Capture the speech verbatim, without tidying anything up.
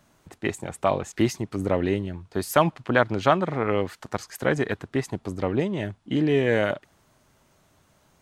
Эта песня осталась песней поздравлением. То есть самый популярный жанр в татарской эстраде — это песня поздравления или